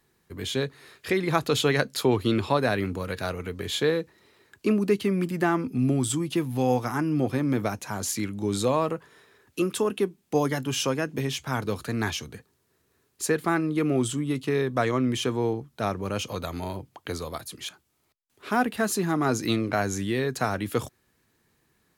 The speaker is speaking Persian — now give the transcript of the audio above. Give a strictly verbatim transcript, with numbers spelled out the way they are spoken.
بشه، خیلی حتی شاید توهین‌ها در این باره قراره بشه، این بوده که می‌دیدم موضوعی که واقعاً مهمه و تاثیرگذار اینطور که باید و شاید بهش پرداخته نشده. صرفاً یه موضوعیه که بیان میشه و دربارش آدما قضاوت میشن. هر کسی هم از این قضیه تعریف